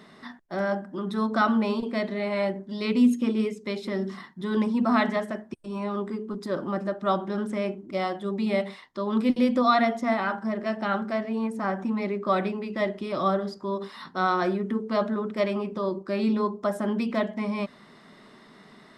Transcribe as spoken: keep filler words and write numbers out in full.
अ, जो काम नहीं कर रहे हैं, लेडीज के लिए स्पेशल, जो नहीं बाहर जा सकती हैं, उनके कुछ मतलब प्रॉब्लम्स है क्या जो भी है, तो उनके लिए तो और अच्छा है, आप घर का काम कर रही हैं साथ ही में रिकॉर्डिंग भी करके और उसको यूट्यूब पे अपलोड करेंगी तो कई लोग पसंद भी करते हैं।